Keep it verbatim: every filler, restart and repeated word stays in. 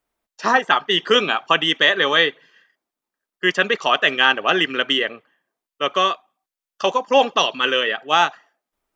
ใช่สามปีครึ่งอะพอดีเป๊ะเลยเว้ยคือฉันไปขอแต่งงานแต่ว่าริมระเบียงแล้วก็เขาก็โพร่งตอบมาเลยอะว่า